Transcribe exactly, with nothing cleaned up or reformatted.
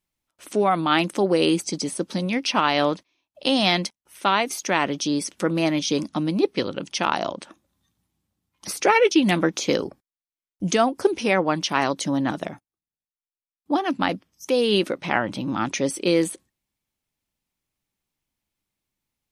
four mindful ways to discipline your child, and five strategies for managing a manipulative child. Strategy number two, don't compare one child to another. One of my favorite parenting mantras is,